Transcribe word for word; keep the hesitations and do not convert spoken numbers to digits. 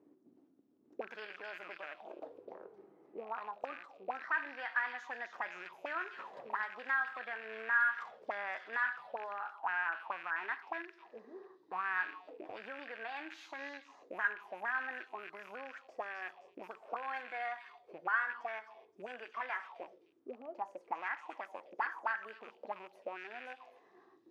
und religiöse Bedeutung. Ja, gut. Und haben wir eine schöne Tradition, äh, genau vor dem Nach, äh, nach vor, äh, vor Weihnachten. Mhm. Äh, junge Menschen waren zusammen und besuchten äh, ihre Freunde, Verwandte, in die Kollekte. Mhm. Das ist Kollekte, das, ist, das war wirklich traditionelle